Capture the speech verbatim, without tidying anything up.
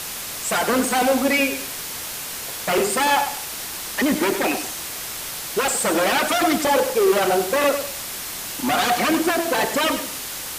साधन सामुग्री, पैसा आणि वेतन या सगळ्याचा विचार केल्यानंतर मराठ्यांचं त्याच्या